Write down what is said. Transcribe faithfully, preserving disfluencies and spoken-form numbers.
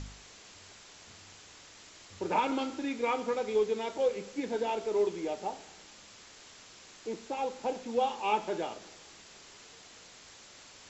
प्रधानमंत्री ग्राम सड़क योजना को इक्कीस हजार करोड़ दिया था, इस साल खर्च हुआ आठ हजार।